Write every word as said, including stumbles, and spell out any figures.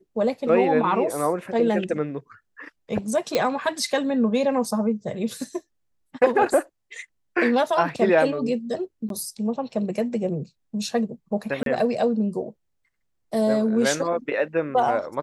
ولكن هو تايلاندي انا معروف عمري في حياتي ما اكلت تايلاندي. منه. اكزاكتلي، او محدش كل منه غير انا وصاحبتي تقريبا. بس المطعم احكي كان لي عنه حلو ده. جدا. بص المطعم كان بجد جميل، مش هكذب، هو كان حلو تمام. قوي قوي من جوه. آه تمام لان وشويه هو بيقدم بقى.